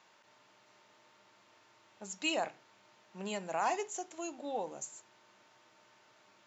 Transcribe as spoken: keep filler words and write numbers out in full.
сбер мне нравится твой голос